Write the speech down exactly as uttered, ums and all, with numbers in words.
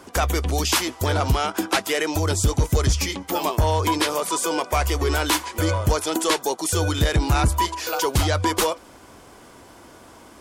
Copy bullshit when I'm mine. I get it more than circle for the street. Put my all in the hustle so my pocket when I leak. Big boys on top, Boku, so we let him out speak. Joe, we are paper.